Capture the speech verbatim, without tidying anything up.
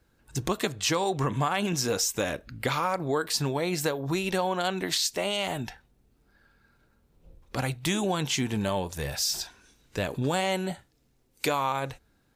The book of Job reminds us that God works in ways that we don't understand. But I do want you to know this, that when God